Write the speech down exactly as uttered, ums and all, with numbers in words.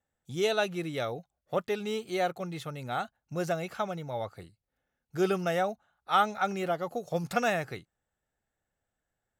येलागिरिआव ह'टेलनि एयार कन्दिसनिंआ मोजाङै खामानि मावाखै, गोलोमनायाव आं आंनि रागाखौ हमथानो हायाखै!